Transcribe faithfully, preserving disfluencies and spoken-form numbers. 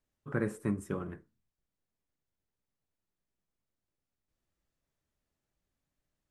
per estensione.